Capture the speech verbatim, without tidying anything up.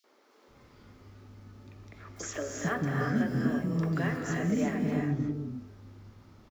Солдат выходной, пугать отряд.